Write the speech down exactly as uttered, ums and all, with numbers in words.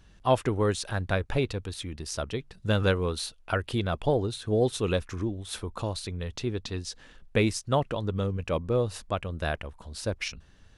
Afterwards, Antipater pursued this subject. Then there was Archenopolis, who also left rules for casting nativities based not on the moment of birth but on that of conception.